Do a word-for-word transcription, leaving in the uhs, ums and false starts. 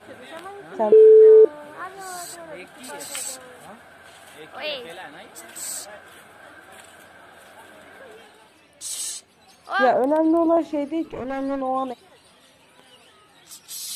Ano? Oy. Ya önemli olan şey değil ki. Önemli olan